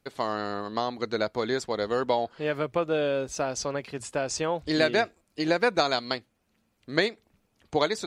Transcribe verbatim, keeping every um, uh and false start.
un membre de la police, whatever. Bon, il n'y avait pas de sa, son accréditation. Il l'avait, il l'avait dans la main. Mais pour aller sur